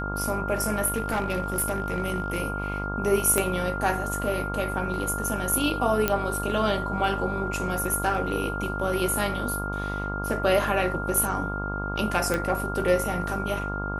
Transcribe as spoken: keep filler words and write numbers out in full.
son personas que cambian constantemente de diseño de casas, que, que hay familias que son así, o digamos que lo ven como algo mucho más estable, tipo a diez años, se puede dejar algo pesado en caso de que a futuro desean cambiar.